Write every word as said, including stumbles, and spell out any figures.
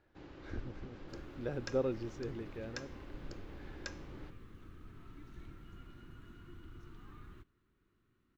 لهالدرجة سهلة كانت؟